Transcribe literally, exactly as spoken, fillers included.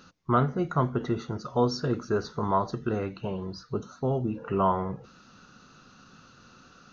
Monthly competitions also exist for multiplayer games, with four week-long